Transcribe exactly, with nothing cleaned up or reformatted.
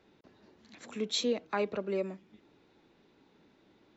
включи ай проблема